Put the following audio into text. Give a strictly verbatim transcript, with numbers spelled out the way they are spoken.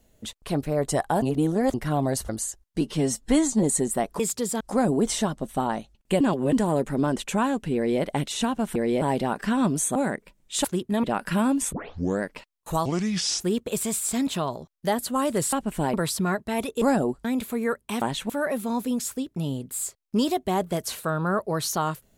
compared to other commerce firms. Because businesses that is designed grow with Shopify. Get a one dollar per month trial period at shopify dot com slash work. sleep number dot com slash work. Quality sleep is essential. That's why the Shopify Smart Bed is designed for your for evolving sleep needs. Need a bed that's firmer or soft?